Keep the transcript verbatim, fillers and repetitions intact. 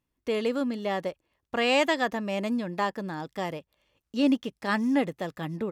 തെളിവുമില്ലാതെ പ്രേതകഥ മെനഞ്ഞുണ്ടാക്കുന്ന ആൾക്കാരെ എനിക്ക് കണ്ണെടുത്താൽ കണ്ടൂടാ.